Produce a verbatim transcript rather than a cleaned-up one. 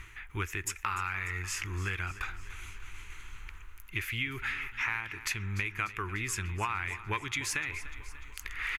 with its eyes lit up. If you had to make up a reason why, what would you say?